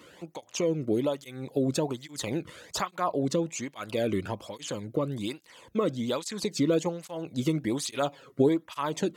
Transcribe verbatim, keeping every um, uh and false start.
國將會啦應澳洲嘅邀請參加澳洲主辦嘅聯合海上軍演。咁啊，而有消息指咧，中方已經表示啦會派出